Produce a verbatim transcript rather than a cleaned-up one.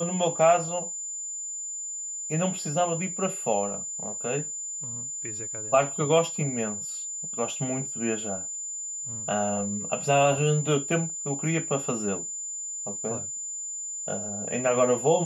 no meu caso, eu não precisava de ir para fora, ok? Uhum. Claro que eu gosto imenso, gosto muito de viajar. Uhum. Um, apesar às vezes do tempo que eu queria para fazê-lo, ok? Claro. Uh, ainda agora vou,